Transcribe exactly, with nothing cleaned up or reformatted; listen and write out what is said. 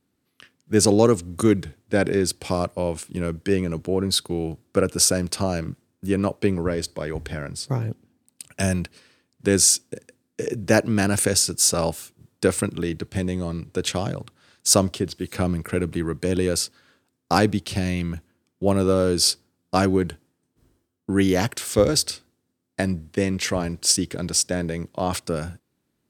there's a lot of good that is part of, you know, being in a boarding school, but at the same time, you're not being raised by your parents. Right. And there's that manifests itself differently depending on the child. Some kids become incredibly rebellious. I became one of those, I would react first and then try and seek understanding after